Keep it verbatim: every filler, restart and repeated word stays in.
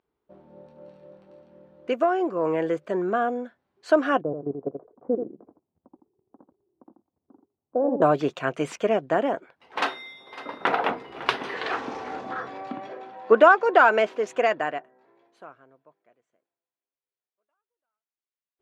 Det var en gång en liten man som hade en liten tid. En dag gick han till skräddaren. God dag, god dag, mäster skräddare, sa han och bockade sig.